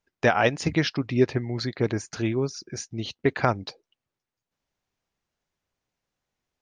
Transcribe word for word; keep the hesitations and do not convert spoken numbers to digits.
Der einzige studierte Musiker des Trios ist nicht bekannt.